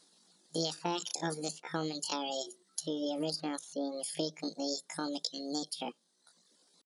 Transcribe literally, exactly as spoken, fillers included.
The effect of this commentary to the original scene frequently comic in nature.